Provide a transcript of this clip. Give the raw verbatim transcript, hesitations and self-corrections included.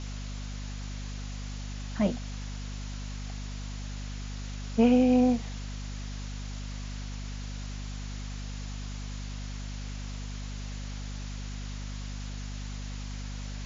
はい。えー、